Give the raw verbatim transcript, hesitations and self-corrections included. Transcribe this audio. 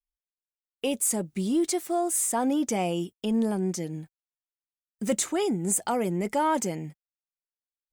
It's a beautiful sunny day in London. The twins are in the garden.